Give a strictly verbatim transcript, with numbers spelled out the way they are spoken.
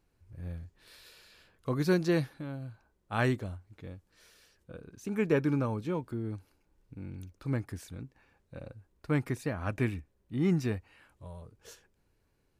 예. 거기서 이제 아이가 이렇게 싱글 데드로 나오죠. 그 음, 톰 행크스는 톰 행크스의 아들이 이제 어,